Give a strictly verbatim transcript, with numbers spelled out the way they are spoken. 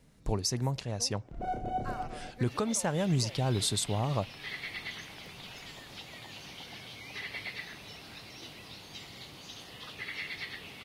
pour le segment création. Le commissariat musical ce soir...